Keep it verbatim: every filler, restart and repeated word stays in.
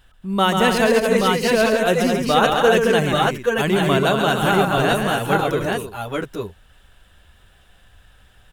माझ्या शाळेतले शिक्षक अजिबात कडक नाहीत आणि मला माझा अभ्यास आवडतो.